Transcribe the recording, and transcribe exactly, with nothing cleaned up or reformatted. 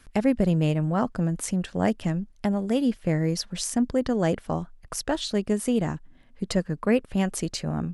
Everybody made him welcome and seemed to like him, and the lady fairies were simply delightful, especially Gazeta, who took a great fancy to him.